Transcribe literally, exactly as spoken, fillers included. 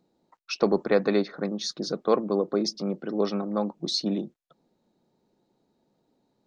Чтобы преодолеть хронический затор, было поистине приложено много усилий.